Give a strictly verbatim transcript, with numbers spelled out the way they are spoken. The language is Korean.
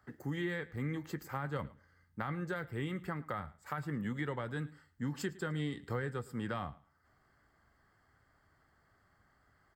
구 위에 백육십사 점, 남자 개인평가 사십육 위로 받은 육십 점이 더해졌습니다.